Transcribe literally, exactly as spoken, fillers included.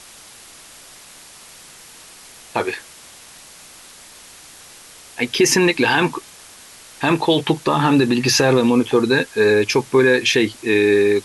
Tabii. Yani kesinlikle hem hem koltukta hem de bilgisayar ve monitörde e, çok böyle şey e,